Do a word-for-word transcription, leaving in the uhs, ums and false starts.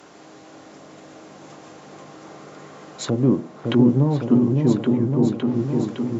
салют ты узнал что случилось